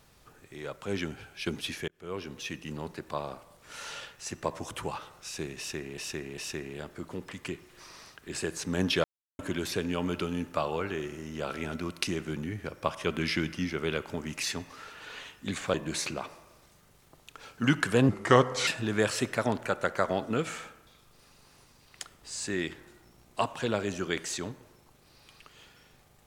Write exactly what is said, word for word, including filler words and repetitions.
Et après, je, je me suis fait peur, je me suis dit non, t'es pas, c'est pas pour toi, c'est, c'est, c'est, c'est un peu compliqué. Et cette semaine, j'ai que le Seigneur me donne une parole et il n'y a rien d'autre qui est venu. À partir de jeudi, j'avais la conviction, il fallait de cela. Luc vingt-quatre, les versets quarante-quatre à quarante-neuf, c'est après la résurrection.